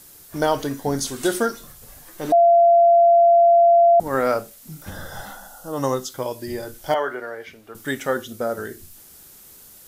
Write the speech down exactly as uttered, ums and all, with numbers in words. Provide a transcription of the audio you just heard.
mounting points were different, and or uh, I don't know what it's called, the uh, power generation to recharge the battery.